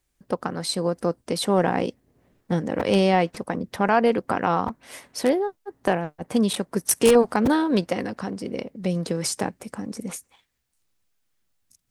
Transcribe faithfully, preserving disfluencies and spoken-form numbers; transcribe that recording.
とかの仕事って将来、なんだろう、エーアイ とかに取られるから、それだったら手に職つけようかな、みたいな感じで勉強したって感じですね。